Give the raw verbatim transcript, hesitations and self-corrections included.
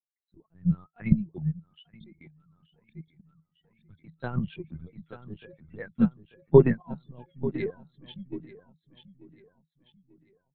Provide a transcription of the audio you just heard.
zu einer Einigung pakistanische Werte vor dem Auslaufen der zwischen